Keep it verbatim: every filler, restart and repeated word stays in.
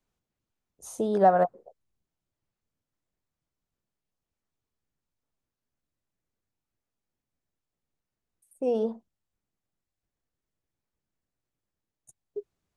Sí, la verdad. Sí.